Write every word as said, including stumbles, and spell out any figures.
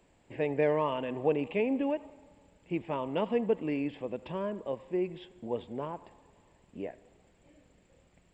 thing thereon. And when he came to it, he found nothing but leaves, for the time of figs was not yet.